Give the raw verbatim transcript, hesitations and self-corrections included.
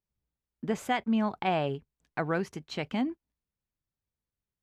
The set meal A, a roasted chicken.